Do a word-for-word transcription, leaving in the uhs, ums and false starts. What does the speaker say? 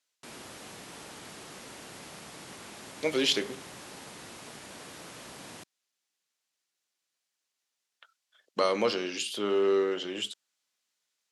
Non, vas-y, je t'écoute. Bah, moi, j'avais juste, heu, j'avais juste